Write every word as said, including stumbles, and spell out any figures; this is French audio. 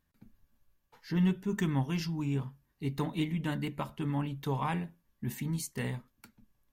Je ne peux que m'en réjouir, étant élu d'un département littoral, le Finistère.